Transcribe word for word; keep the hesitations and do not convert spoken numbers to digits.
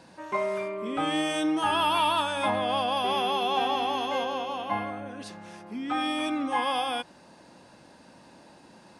In my heart, in my